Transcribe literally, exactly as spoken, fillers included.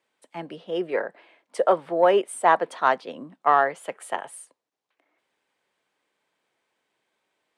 and behavior to avoid sabotaging our success.